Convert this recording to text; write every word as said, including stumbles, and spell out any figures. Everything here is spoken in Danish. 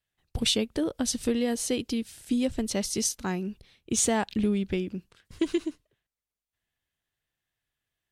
projektet, og selvfølgelig at se de fire fantastiske drenge, især Louis Baben.